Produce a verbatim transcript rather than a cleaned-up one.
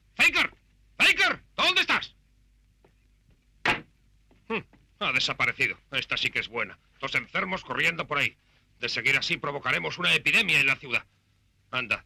Faker, Faker, ¿dónde estás? Hmm, ha desaparecido. Esta sí que es buena. Los enfermos corriendo por ahí. De seguir así provocaremos una epidemia en la ciudad. Anda,